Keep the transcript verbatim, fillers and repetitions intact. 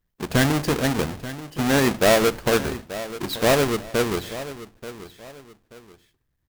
Returning to England, he married Violet Carter. His father would publish